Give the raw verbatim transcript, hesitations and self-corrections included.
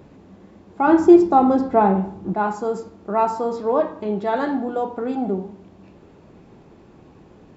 Francis Thomas Drive Russels Road and Jalan Buloh Perindu